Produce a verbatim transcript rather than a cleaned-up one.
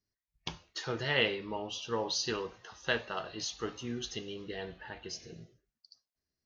Today most raw silk taffeta is produced in India and Pakistan.